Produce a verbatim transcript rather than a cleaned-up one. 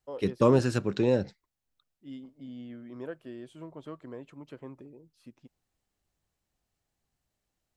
No, que es, tomes esa oportunidad. y, y, y mira que eso es un consejo que me ha dicho mucha gente, ¿eh? Si